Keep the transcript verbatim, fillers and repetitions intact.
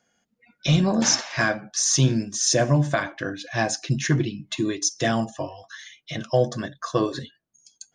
Analysts have seen several factors as contributing to its downfall and ultimate closing.